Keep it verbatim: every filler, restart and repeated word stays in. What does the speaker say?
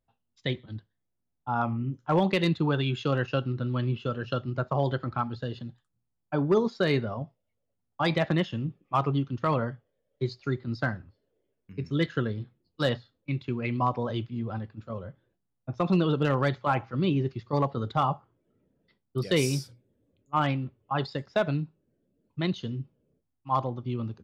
statement. Um, I won't get into whether you should or shouldn't and when you should or shouldn't. That's a whole different conversation. I will say, though, by definition, Model U controller is three concerns. Mm-hmm. It's literally split into a model, a view, and a controller. And something that was a bit of a red flag for me is if you scroll up to the top, you'll yes. see line five six seven mention model, the view, and the